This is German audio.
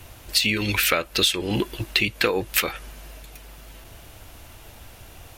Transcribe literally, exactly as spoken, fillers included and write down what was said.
Beziehung Vater-Sohn und Täter-Opfer.